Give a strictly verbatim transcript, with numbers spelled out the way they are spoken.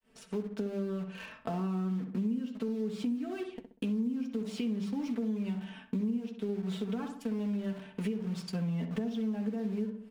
Вот между семьей и между всеми службами, между государственными ведомствами, даже иногда